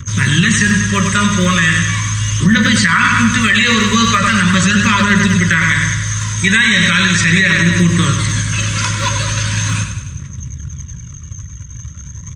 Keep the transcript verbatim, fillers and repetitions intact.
நல்ல செருப்பு போட்டு தான் போனேன். உள்ள போய் சாமி கும்பிட்டு வெளியே வரும்போது பார்த்தா நம்ம செருப்பு ஆரோ எடுத்துட்டு போயிட்டாங்க. இதான் என் காலுக்கு சரியா இருந்து கூட்டு வந்து